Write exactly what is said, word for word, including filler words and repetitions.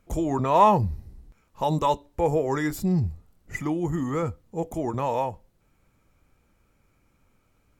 Korna. Han datt på hålisen, slo huet og korna av.